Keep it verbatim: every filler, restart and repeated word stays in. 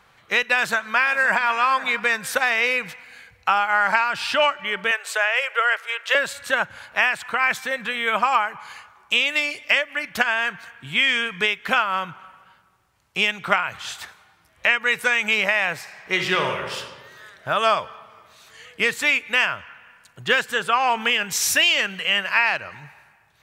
It doesn't matter how long you've been saved uh, or how short you've been saved, or if you just uh, ask Christ into your heart. Any, every time you become in Christ, everything he has is yours. Hello. You see, now, just as all men sinned in Adam,